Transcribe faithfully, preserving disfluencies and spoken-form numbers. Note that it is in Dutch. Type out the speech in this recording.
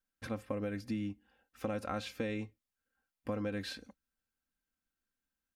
van paramedics die vanuit A C V paramedics